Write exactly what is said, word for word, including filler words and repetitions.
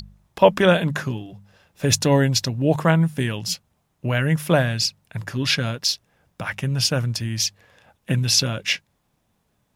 Popular and cool for historians to walk around in fields wearing flares and cool shirts back in the seventies in the search